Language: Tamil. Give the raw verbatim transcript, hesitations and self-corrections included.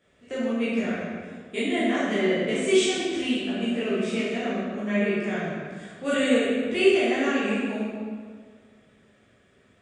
இதை முன்வைக்கிறாங்க. என்னன்னா இந்த டெசிஷன் ட்ரீ அப்படிங்கிற ஒரு விஷயத்த நமக்கு முன்னாடி வைக்கிறாங்க. ஒரு ட்ரீல என்னெல்லாம் இருக்கும்?